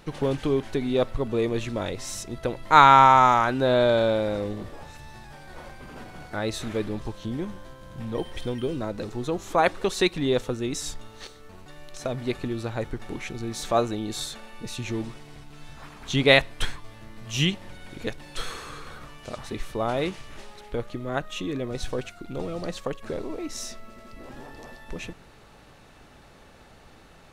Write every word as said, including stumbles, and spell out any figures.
o quanto eu teria problemas demais. Então, ah, não. Ah, isso vai doer um pouquinho. Nope, não deu nada. Eu vou usar o Fly porque eu sei que ele ia fazer isso. Sabia que ele usa Hyper Potions. Eles fazem isso nesse jogo. Direto. Direto. Tá, sei Fly. Espero que mate. Ele é mais forte que... Não é o mais forte que o Aero Ace. Poxa.